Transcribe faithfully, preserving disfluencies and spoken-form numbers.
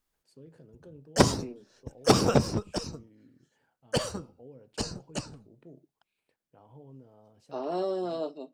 所以可能更多的是偶尔去啊、呃，偶尔周末会去徒步。然后呢，像啊，